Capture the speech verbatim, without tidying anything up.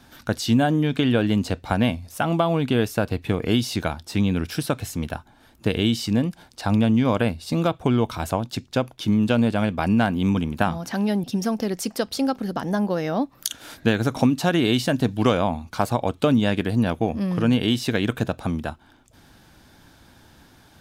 그러니까 지난 육 일 열린 재판에 쌍방울 계열사 대표 A씨가 증인으로 출석했습니다. 근데 A씨는 작년 유월에 싱가포르로 가서 직접 김 전 회장을 만난 인물입니다. 어, 작년 김성태를 직접 싱가포르에서 만난 거예요? 네, 그래서 검찰이 A씨한테 물어요. 가서 어떤 이야기를 했냐고. 음. 그러니 A씨가 이렇게 답합니다.